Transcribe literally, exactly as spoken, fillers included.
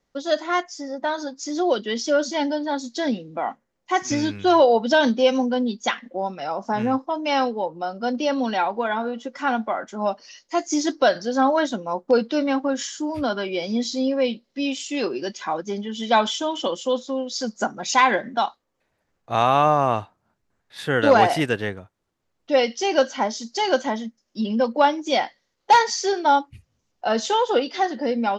不是他，其实当时其实我觉得西游记更像是阵营本儿。他其实最嗯后我不知道你 D M 跟你讲过没有，反正嗯后面我们跟 D M 聊过，然后又去看了本儿之后，他其实本质上为什么会对面会输呢的原因，是因为必须有一个条件，就是要凶手说出是怎么杀人的。啊，是的，我记对，得这个。对，这个才是这个才是赢的关键。但是呢，呃，凶手一开始可以瞄